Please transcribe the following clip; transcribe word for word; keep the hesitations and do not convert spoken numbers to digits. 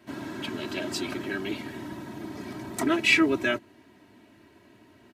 Turn that down so you can hear me. I'm not sure what that